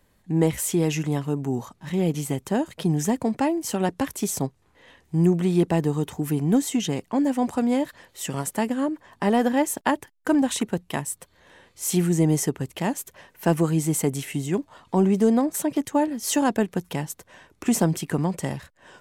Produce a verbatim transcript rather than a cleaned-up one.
Merci à Julien Rebourg, réalisateur, qui nous accompagne sur la partie son. N'oubliez pas de retrouver nos sujets en avant-première sur Instagram à l'adresse arobase comdarchipodcast. Si vous aimez ce podcast, favorisez sa diffusion en lui donnant cinq étoiles sur Apple Podcast, plus un petit commentaire.